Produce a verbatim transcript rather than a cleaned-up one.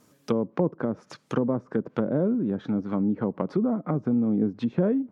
To podcast probasket kropka p l. Ja się nazywam Michał Pacuda, a ze mną jest dzisiaj